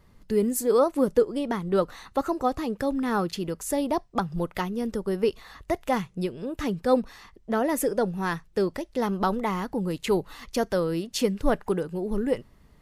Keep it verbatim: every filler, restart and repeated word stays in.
tuyến giữa vừa tự ghi bàn được và không có thành công nào chỉ được xây đắp bằng một cá nhân thưa quý vị. Tất cả những thành công đó là sự tổng hòa từ cách làm bóng đá của người chủ cho tới chiến thuật của đội ngũ huấn luyện